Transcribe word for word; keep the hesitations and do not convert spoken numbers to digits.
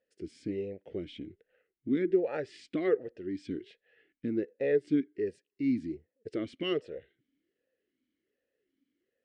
It's the same question. Where do I start with the research? And the answer is easy. It's our sponsor.